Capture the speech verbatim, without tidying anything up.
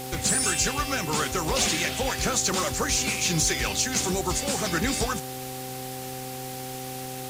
September to remember at the Rusty at Ford Customer Appreciation Sale. Choose from over four hundred new Ford